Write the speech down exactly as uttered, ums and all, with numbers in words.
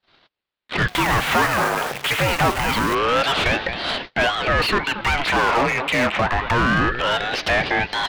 You're a friend. Keep it up as well. That's it. And also depends on how you care for the bird and stuff.